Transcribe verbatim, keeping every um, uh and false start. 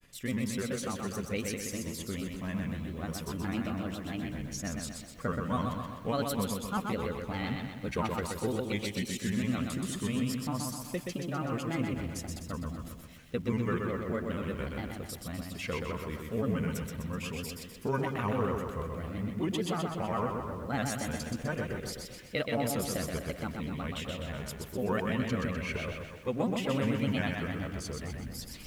Streaming service offers a basic single-screen plan in the U S for nine dollars and ninety-nine cents per month, while its most popular plan, which offers full H D streaming on two screens, costs fifteen dollars and ninety-nine cents per month. The Bloomberg report noted that Netflix plans to show roughly four minutes of commercials for an hour of programming, which is on par or less than its competitors. It also said that the company might show ads before and during the show, but won't show anything after an episode ends.